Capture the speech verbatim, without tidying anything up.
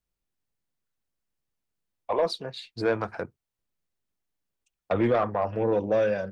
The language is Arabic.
خلاص ماشي زي ما تحب. حبيبي يا عم عمور والله يعني.